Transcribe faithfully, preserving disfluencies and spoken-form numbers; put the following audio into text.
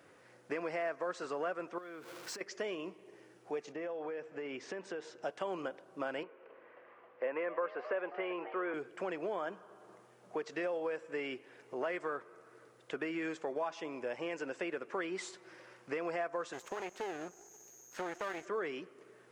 Then we have verses eleven through sixteen, which deal with the census atonement money. And then verses seventeen through twenty-one, which deal with the laver to be used for washing the hands and the feet of the priest. Then we have verses twenty-two through thirty-three,